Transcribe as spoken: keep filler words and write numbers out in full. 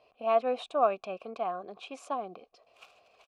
He had her story taken down, and she signed it.